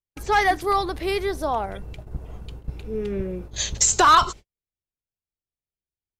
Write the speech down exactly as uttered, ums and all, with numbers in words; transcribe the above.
Sorry, that's where all the pages are. Hmm. Stop